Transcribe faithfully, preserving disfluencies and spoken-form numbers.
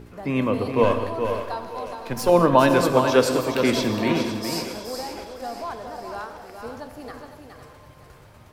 theme of the book. Can someone remind us what justification means?